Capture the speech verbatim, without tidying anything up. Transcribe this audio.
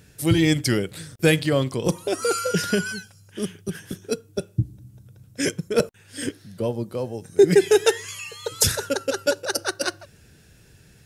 Fully into it. Thank you, Uncle. Gobble, gobble, baby.